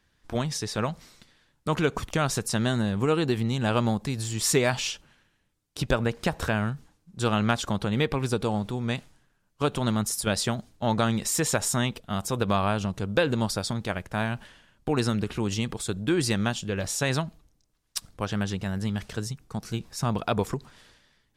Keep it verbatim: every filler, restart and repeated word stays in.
points, c'est selon. Donc, le coup de cœur cette semaine, vous l'aurez deviné, la remontée du C H qui perdait quatre à un durant le match contre les Maple Leafs de Toronto, mais retournement de situation, on gagne six à cinq en tir de barrage, donc belle démonstration de caractère pour les hommes de Claudien pour ce deuxième match de la saison. Prochain match des Canadiens mercredi contre les Sabres à Buffalo.